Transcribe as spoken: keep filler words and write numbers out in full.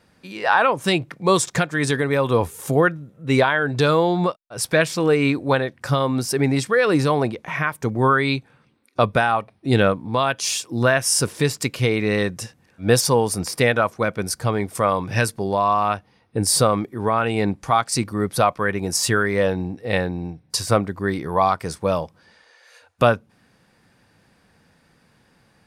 Yeah, I don't think most countries are going to be able to afford the Iron Dome, especially when it comes. I mean, the Israelis only have to worry about, you know, much less sophisticated missiles and standoff weapons coming from Hezbollah and some Iranian proxy groups operating in Syria and, and to some degree Iraq as well. But